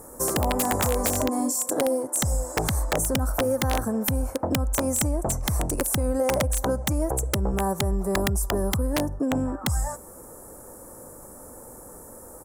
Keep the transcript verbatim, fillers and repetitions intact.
Schon ob ich nicht dreht. Weißt du noch, wir waren wie hypnotisiert. Die Gefühle explodiert, immer wenn wir uns berührten.